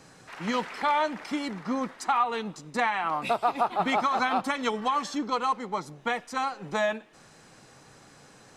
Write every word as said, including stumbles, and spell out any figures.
You can't keep good talent down. Because I'm telling you, once you got up, it was better than